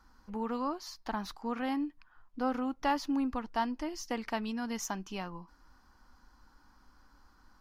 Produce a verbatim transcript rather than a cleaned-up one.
Burgos transcurren dos rutas muy importantes del Camino de Santiago.